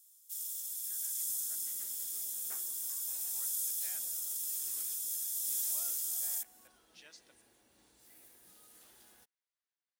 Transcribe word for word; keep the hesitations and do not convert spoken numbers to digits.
Just the